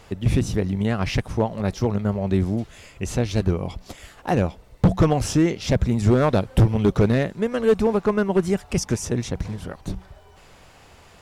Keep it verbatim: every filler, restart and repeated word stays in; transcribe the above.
du Festival Lumière. À chaque fois, on a toujours le même rendez-vous et ça, j'adore. Alors, pour commencer, Chaplin's Word, tout le monde le connaît, mais malgré tout, on va quand même redire qu'est-ce que c'est le Chaplin's Word.